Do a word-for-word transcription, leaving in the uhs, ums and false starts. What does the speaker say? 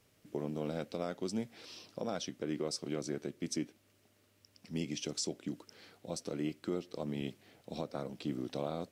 porondon lehet találkozni. A másik pedig az, hogy azért egy picit mégiscsak szokjuk azt a légkört, ami a határon kívül található.